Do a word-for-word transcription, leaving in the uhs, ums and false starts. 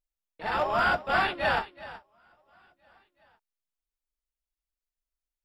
Jawabannya